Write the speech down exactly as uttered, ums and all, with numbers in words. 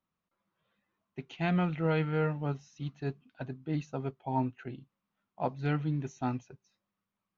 The camel-driver was seated at the base of a palm tree, observing the sunset.